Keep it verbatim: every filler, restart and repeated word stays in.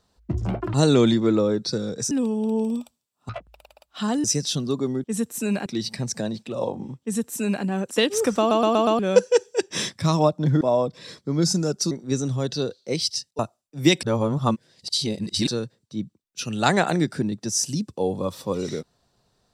Hallo, liebe Leute. Es Hallo. Hallo. ist jetzt schon so gemütlich. Wir sitzen in, Ich kann es gar nicht glauben. wir sitzen in einer selbstgebauten Caro hat eine Höhe gebaut. Wir müssen dazu, wir sind heute echt, wir haben hier in Chile die schon lange angekündigte Sleepover-Folge.